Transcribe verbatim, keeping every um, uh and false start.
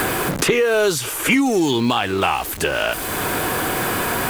Tears fuel my laughter.